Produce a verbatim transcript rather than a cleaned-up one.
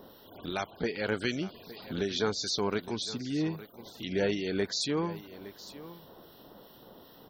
La paix est revenue, les gens se sont réconciliés, il y a eu élection.